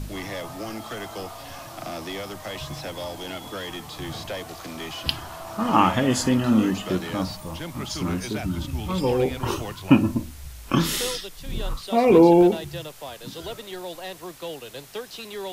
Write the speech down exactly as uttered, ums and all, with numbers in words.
We have one critical. Uh, the other patients have all been upgraded to stable condition. Ah, hej Stingan YouTube-pastor. Hallå. Hallå.